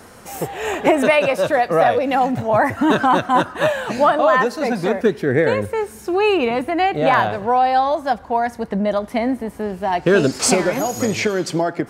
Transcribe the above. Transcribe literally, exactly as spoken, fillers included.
His Vegas trips right. that we know him for. One oh, last this is picture. a good picture here. This is sweet, isn't it? Yeah, yeah the Royals, of course, with the Middletons. This is uh, Kate the, So the health insurance market